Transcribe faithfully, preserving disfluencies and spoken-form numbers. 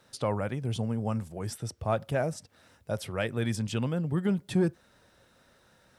Already, there's only one voice this podcast. That's right, ladies and gentlemen. We're going to